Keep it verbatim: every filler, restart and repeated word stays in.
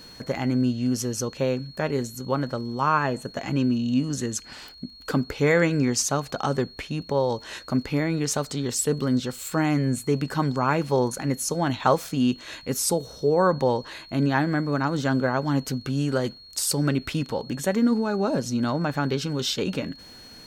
that the enemy uses, okay? That is one of the lies that the enemy uses. Comparing yourself to other people, comparing yourself to your siblings, your friends, they become rivals, and it's so unhealthy. It's so horrible. And yeah, I remember when I was younger, I wanted to be like so many people because I didn't know who I was, you know, my foundation was shaken.